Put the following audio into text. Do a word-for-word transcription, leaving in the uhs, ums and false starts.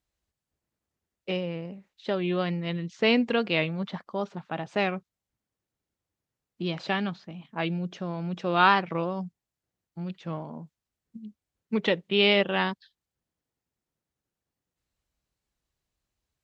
Eh, yo vivo en, en el centro, que hay muchas cosas para hacer, y allá no sé, hay mucho, mucho barro, mucho, mucha tierra.